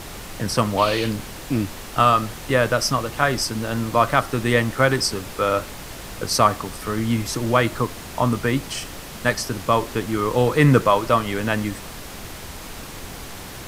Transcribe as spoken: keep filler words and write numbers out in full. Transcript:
in some way, and mm. um, yeah, that's not the case. And then, like after the end credits have, uh, have cycled through, you sort of wake up on the beach next to the boat that you were, or in the boat, don't you? And then you